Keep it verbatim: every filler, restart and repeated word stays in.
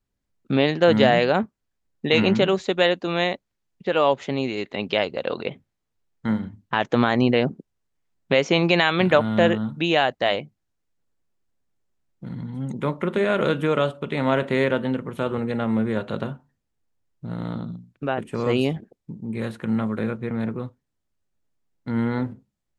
मिल तो हम्म। जाएगा, लेकिन हम्म। चलो उससे पहले तुम्हें, चलो ऑप्शन ही दे देते हैं, क्या ही करोगे। हम्म। हार तो मान ही रहे हो। वैसे इनके नाम में डॉक्टर हाँ। भी आता है। हम्म, डॉक्टर तो यार जो राष्ट्रपति हमारे थे राजेंद्र प्रसाद, उनके नाम में भी आता था। हाँ, बात कुछ और सही है। गैस करना पड़ेगा फिर मेरे को। हम्म।